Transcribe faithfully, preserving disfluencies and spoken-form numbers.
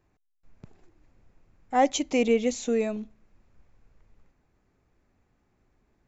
а четыре рисуем